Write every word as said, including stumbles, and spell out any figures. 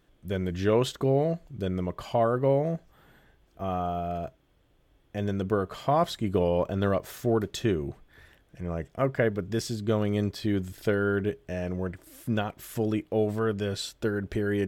then the Jost goal, then the Makar goal, uh, and then the Burakovsky goal, and they're up four to two. And you're like, okay, but this is going into the third, and we're not fully over this third period